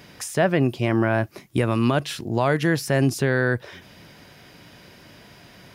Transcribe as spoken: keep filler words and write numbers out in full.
seven camera, you have a much larger sensor,